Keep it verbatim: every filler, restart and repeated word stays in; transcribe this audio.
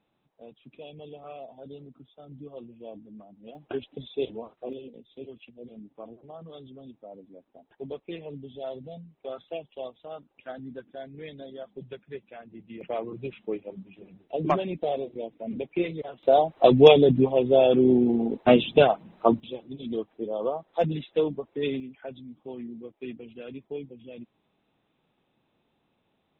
چونکە ئێمە لە هەرێمی کوردستان دوو هەڵبژاردنمان هەیە، پێشتر سێ بووە، سەرۆکی هەرێمی پەرلەمان و ئەنجومەنی پارێزگاکان. و بەپێی هەڵبژاردن پارسال چوارسال کاندیدەکان نوێنە یاخود دەکرێت کاندیدی ڕاوردوش خۆی هەڵبژێن. ئەنجومەنی پارێزگاکان بەپێی یاسا ئەبووە لە دوو هەزار و هەژدە هەڵبژاردنی لۆکراوە، هەر لیستە و بەپێی حەجمی خۆی و بەپێی بەشداری خۆی بەشداری